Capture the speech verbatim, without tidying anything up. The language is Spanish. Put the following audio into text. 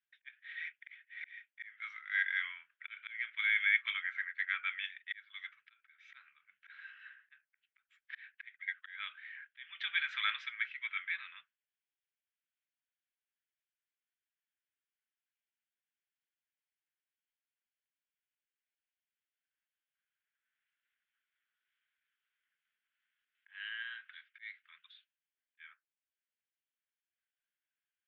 Entonces, eh, a- alguien por ahí me dijo lo que significa también, y es lo que tú estás pensando. Hay que tener cuidado. Hay muchos venezolanos en México también, ¿o no? Ah, perfecto. Entonces, ya.